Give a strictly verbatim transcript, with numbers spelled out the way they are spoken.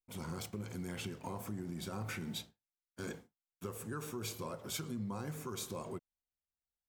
to the hospital and they actually offer you these options, uh, the, your first thought, certainly my first thought would